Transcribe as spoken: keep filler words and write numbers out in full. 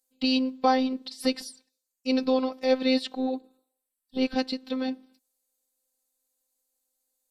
तीन point six इन दोनों average को रेखा चित्र में